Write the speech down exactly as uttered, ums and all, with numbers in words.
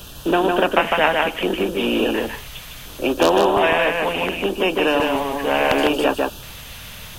não ultrapassasse quinze dias. Então, é, com isso integramos a legislação